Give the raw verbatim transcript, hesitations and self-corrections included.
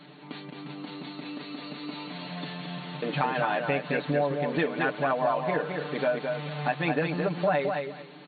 In China, I think there's more we can do, and that's why we're all here, because I think this is a place